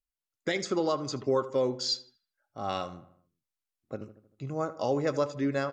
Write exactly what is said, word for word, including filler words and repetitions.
Thanks for the love and support, folks. Um, but you know what? All we have left to do now